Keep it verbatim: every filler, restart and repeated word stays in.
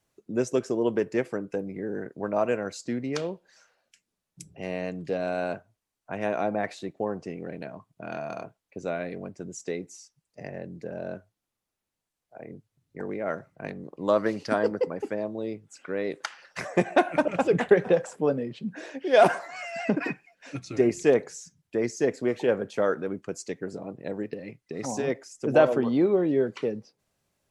this looks a little bit different than your, we're not in our studio. And uh, I ha- I'm actually quarantining right now because uh, I went to the States, and uh, I here we are. I'm loving time with my family. It's great. That's a great explanation. Yeah. Day six. Day six. We actually have a chart that we put stickers on every day. Day oh. six. Is that for you or your kids?